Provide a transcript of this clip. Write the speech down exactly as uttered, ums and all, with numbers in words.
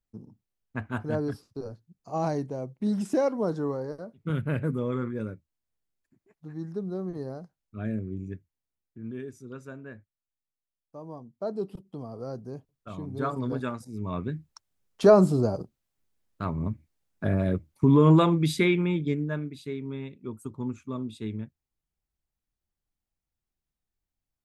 Klavyesi var. Ayda. Bilgisayar mı acaba ya? Doğru birader. Bildim değil mi ya? Aynen bildi. Şimdi sıra sende. Tamam. Ben de tuttum abi hadi. Tamam. Şimdi Canlı mı sıra. cansız mı abi? Cansız abi. Tamam. Ee, kullanılan bir şey mi? Yenilen bir şey mi? Yoksa konuşulan bir şey mi?